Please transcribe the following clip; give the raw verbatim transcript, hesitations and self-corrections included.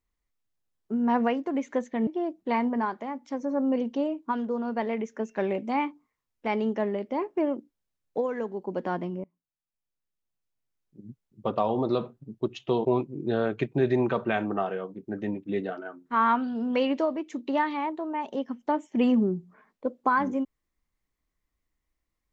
मैं वही तो डिस्कस करने की एक प्लान बनाते हैं अच्छा सा सब मिलके। हम दोनों पहले डिस्कस कर लेते हैं, प्लानिंग कर लेते हैं, फिर और लोगों को बता देंगे। बताओ मतलब कुछ तो अ, कितने दिन का प्लान बना रहे हो, कितने दिन के लिए जाना है हम। हाँ, मेरी तो अभी छुट्टियां हैं तो मैं एक हफ्ता फ्री हूँ, तो पांच दिन